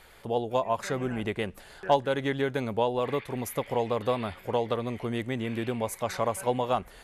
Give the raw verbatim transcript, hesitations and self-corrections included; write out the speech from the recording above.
алуға ақша бөлмейді екен. Ал дәрігерлердің балаларды тұрмыстық құралдардан құралдарының көмегімен емдеуден басқа шарасы қалмаған.